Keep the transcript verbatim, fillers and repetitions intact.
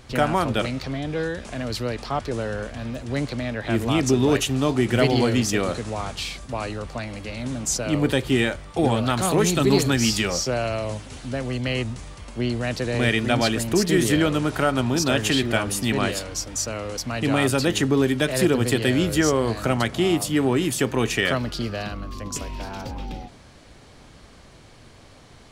Commander. Wing Commander, and it was really popular. And Wing Commander had и в ней было of, очень like, много игрового видео. So, и мы такие, о, нам like, срочно нужно видео. So, made, мы арендовали студию с зеленым экраном и начали там снимать. So, и моей задачей было редактировать это видео, хромакеить um, его и все прочее.